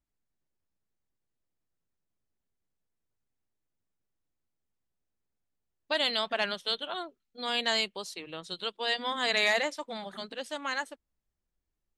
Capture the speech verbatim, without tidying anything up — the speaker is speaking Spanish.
Bueno, no, para nosotros no hay nada imposible. Nosotros podemos agregar eso, como son tres semanas,